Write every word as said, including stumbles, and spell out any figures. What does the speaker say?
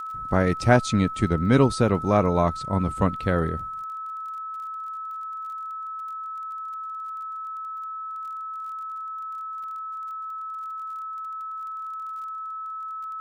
by attaching it to the middle set of ladder locks on the front carrier.